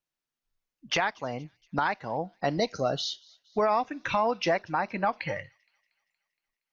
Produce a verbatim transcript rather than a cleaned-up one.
Jacqueline, Michael, and Nicholas were often called Jack, Mike, and Oke.